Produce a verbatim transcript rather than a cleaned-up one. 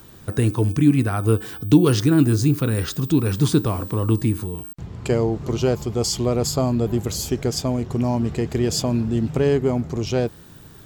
Tem como prioridade duas grandes infraestruturas do setor produtivo. Que é o projeto de aceleração da diversificação económica e criação de emprego, é um projeto